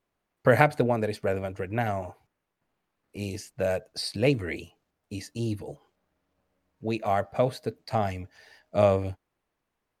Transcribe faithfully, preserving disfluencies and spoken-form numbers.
perhaps the one that is relevant right now is that slavery is evil. We are post a time of